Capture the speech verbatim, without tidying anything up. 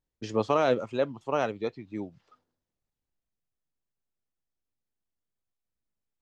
مش بتفرج على افلام، بتفرج على فيديوهات يوتيوب.